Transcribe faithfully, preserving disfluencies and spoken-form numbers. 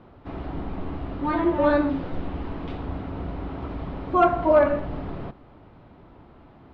One, one. Four, four.